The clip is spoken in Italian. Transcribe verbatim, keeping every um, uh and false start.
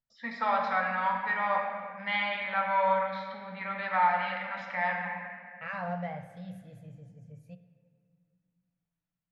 sui social no, però mail, lavoro, studi, robe varie, è uno schermo. Ah, vabbè, sì, sì, sì, sì, sì, sì, sì.